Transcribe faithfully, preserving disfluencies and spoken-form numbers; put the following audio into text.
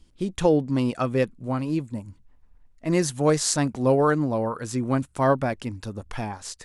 He told me of it one evening, and his voice sank lower and lower as he went far back into the past.